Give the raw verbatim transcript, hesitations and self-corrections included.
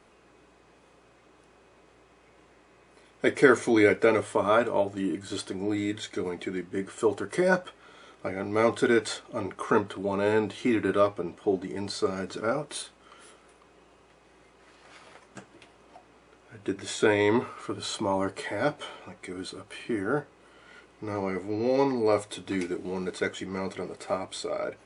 I carefully identified all the existing leads going to the big filter cap. I unmounted it, uncrimped one end, heated it up, and pulled the insides out. I did the same for the smaller cap that goes up here. Now I have one left to do, that one that's actually mounted on the top side.